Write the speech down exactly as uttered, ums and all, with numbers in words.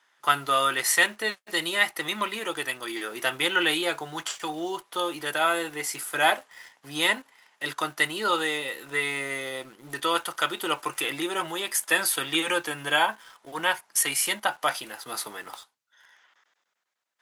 cuando adolescente tenía este mismo libro que tengo yo y también lo leía con mucho gusto y trataba de descifrar bien el contenido de, de, de todos estos capítulos, porque el libro es muy extenso. El libro tendrá unas seiscientas páginas más o menos.